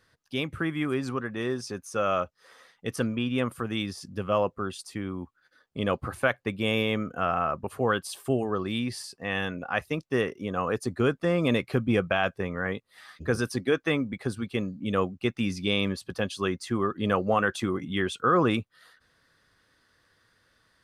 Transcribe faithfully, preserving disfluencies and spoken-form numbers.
game preview is what it is. It's uh it's a medium for these developers to, you know, perfect the game uh, before its full release. And I think that, you know, it's a good thing and it could be a bad thing, right? Because it's a good thing because we can, you know, get these games potentially two or, you know, one or two years early.